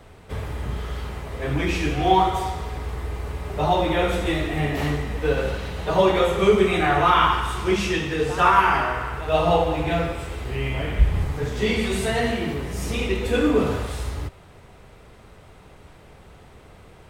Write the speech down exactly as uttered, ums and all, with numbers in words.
And we should want the Holy Ghost in, and, and the, the Holy Ghost moving in our lives. We should desire the Holy Ghost. Amen. Because Jesus said He would send it to us.